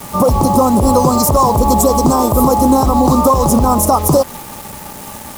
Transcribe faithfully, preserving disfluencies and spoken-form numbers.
Break the gun handle on your skull, take a jagged knife, and like an animal indulge in non-stop stare.